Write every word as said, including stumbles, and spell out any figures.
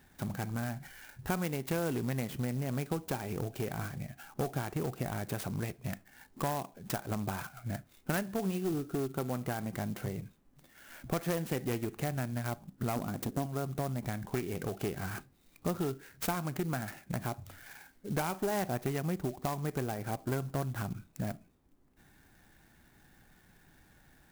สำคัญมากถ้า Manager หรือ Management เนี่ยไม่เข้าใจ โอ เค อาร์ เนี่ยโอกาสที่ โอ เค อาร์ จะสำเร็จเนี่ยก็จะลำบากนะเพราะฉะนั้นพวกนี้คือคือกระบวนการในการเทรนพอเทรนเสร็จอย่าหยุดแค่นั้นนะครับเราอาจจะต้องเริ่มต้นในการ create โอ เค อาร์ ก็คือสร้างมันขึ้นมานะครับดราฟต์แรกอาจจะยังไม่ถูกต้องไม่เป็นไรครับเริ่มต้นทำนะครับ